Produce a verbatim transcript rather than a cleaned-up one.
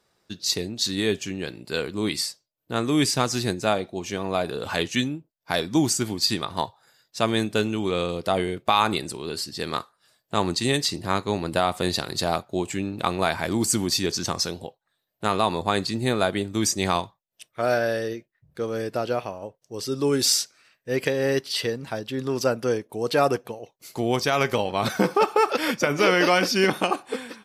是前职业军人的 Louis。那 Louis 他之前在国军 Online 的海军海陆伺服器嘛齁，上面登入了大约八年左右的时间嘛。那我们今天请他跟我们大家分享一下国军 Online 海陆伺服器的职场生活。那让我们欢迎今天的来宾 Louis， 你好。嗨，各位大家好，我是 Louis A K A 前海军陆战队国家的狗。国家的狗吗？讲这没关系吗？